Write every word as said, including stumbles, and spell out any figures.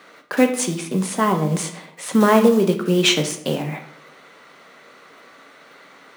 curtsies in silence, smiling with a gracious air.